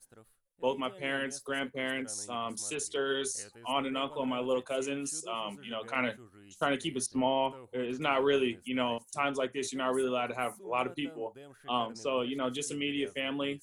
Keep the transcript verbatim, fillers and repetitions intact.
both my parents, grandparents, um, sisters, aunt and uncle, and my little cousins, um, you know, kind of trying to keep it small. It's not really, you know, times like this, you're not really allowed to have a lot of people. Um, so, you know, just immediate family.